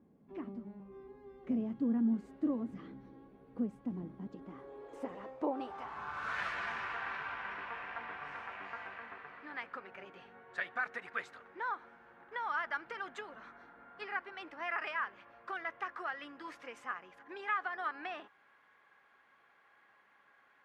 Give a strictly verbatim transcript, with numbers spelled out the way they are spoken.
Cato, creatura mostruosa, questa malvagità sarà punita. Non è come credi. Sei parte di questo? No, no Adam, te lo giuro. Il rapimento era reale. Con l'attacco alle industrie Sarif miravano a me.